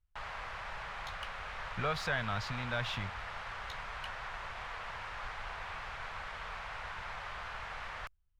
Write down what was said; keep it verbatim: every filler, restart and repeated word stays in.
Left side na cylinder shape.